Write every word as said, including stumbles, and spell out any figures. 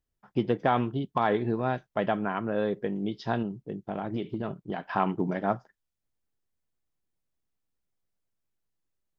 กิจกรรมที่ไปก็คือว่าไปดำน้ำเลยเป็นมิชชั่นเป็นภารกิจที่ต้องอยากทำถูกไหมครับ